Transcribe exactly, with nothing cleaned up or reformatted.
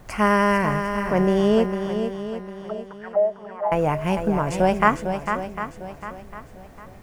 ค่ะวันนี้อยากให้คุณหมอช่วยคะ